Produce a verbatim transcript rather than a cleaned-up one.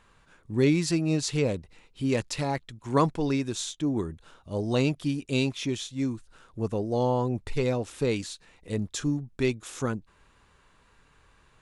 Raising his head, he attacked grumpily the steward, a lanky, anxious youth with a long, pale face and two big front